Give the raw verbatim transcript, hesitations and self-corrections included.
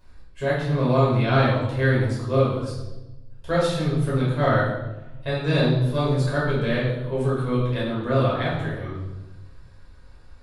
dragged him along the aisle, tearing his clothes, thrust him from the car, and then flung his carpet-bag, overcoat, and umbrella after him.